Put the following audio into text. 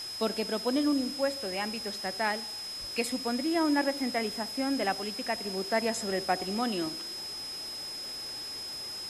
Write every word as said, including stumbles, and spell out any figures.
porque proponen un impuesto de ámbito estatal que supondría una recentralización de la política tributaria sobre el patrimonio,